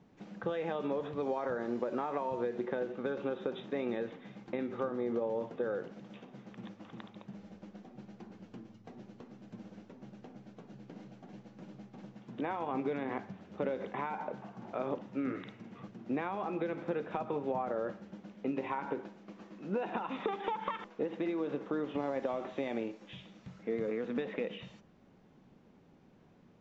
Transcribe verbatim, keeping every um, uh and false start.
Clay held most of the water in, but not all of it because there's no such thing as impermeable dirt. Now I'm gonna put a ha uh, mm. Now I'm gonna put a cup of water into half of. This video was approved by my dog Sammy. Here you go. Here's a biscuit.